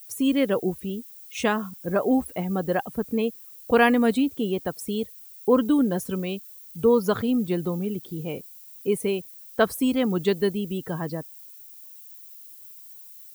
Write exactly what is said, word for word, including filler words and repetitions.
तफसीर रऊफ़ी शाह रऊफ़ अहमद रअफ़त ने कुरान मजीद की ये तफसीर उर्दू नस्र में दो ज़ख़ीम जिल्दों में लिखी है। इसे तफसीर मुजद्ददी भी कहा जाता है।